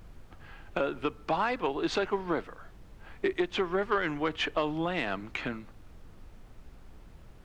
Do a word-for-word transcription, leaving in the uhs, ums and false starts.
Uh, the Bible is like a river. It's a river in which a lamb can